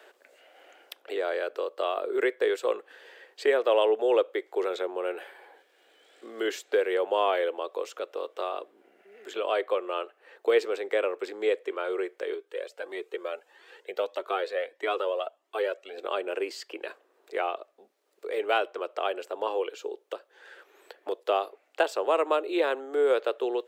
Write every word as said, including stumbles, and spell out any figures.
Ja, ja tota, yrittäjyys on sieltä on ollut mulle pikkusen semmoinen mysteriomaailma, koska tota, silloin aikoinaan, kun ensimmäisen kerran rupesin miettimään yrittäjyyttä ja sitä miettimään, niin totta kai se tietyllä tavalla ajattelin sen aina riskinä ja en välttämättä aina sitä mahdollisuutta. Mutta tässä on varmaan iän myötä tullut